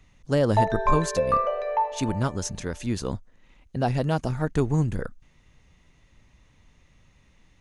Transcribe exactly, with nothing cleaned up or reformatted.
Layla had proposed to me. She would not listen to refusal, and I had not the heart to wound her.